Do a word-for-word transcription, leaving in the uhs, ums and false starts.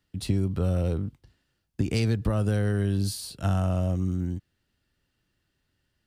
YouTube, uh, the Avid Brothers, um,